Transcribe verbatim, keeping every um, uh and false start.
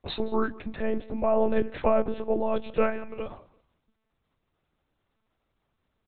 The root contains the myelinated fibers of a large diameter.